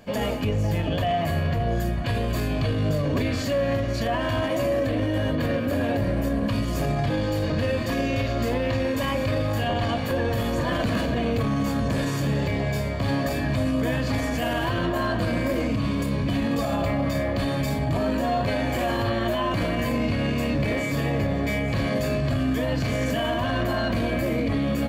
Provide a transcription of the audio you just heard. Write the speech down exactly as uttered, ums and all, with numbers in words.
Like it's your last. We should try it in reverse. The beat like it's our first time I made the same. Precious time I believe you are. One of a kind I believe this is. Precious time I believe.